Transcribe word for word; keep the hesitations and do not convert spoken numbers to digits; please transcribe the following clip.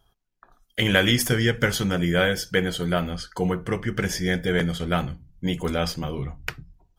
En la lista había personalidades venezolanas como el propio presidente venezolano, Nicolás Maduro.